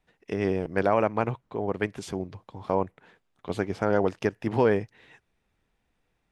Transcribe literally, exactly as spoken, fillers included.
eh, me lavo las manos como por veinte segundos con jabón, cosa que salga cualquier tipo de,